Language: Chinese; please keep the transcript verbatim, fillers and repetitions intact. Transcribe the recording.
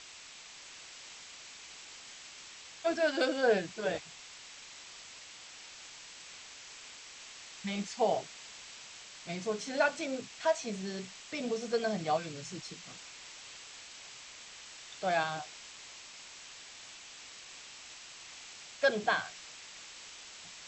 对对对对对，没错没错。其实它近，它其实并不是真的很遥远的事情嘛。对啊，更大。